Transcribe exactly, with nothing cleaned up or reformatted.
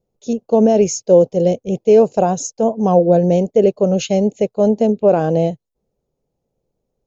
Chi come Aristotele e Teofrasto, ma ugualmente le conoscenze contemporanee.